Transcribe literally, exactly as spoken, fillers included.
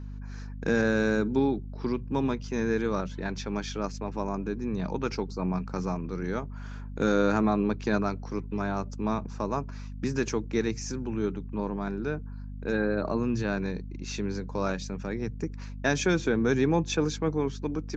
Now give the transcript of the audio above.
Ee, bu kurutma makineleri var. Yani çamaşır asma falan dedin ya. O da çok zaman kazandırıyor. Ee, hemen makineden kurutmaya atma falan. Biz de çok gereksiz buluyorduk normalde. Ee, alınca hani işimizin kolaylaştığını fark ettik. Yani şöyle söyleyeyim, böyle remote çalışma konusunda bu tip